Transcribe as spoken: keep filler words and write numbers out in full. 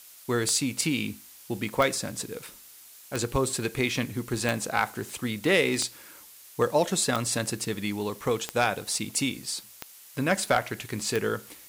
whereas C T will be quite sensitive, as opposed to the patient who presents after three days, where ultrasound sensitivity will approach that of C T's. The next factor to consider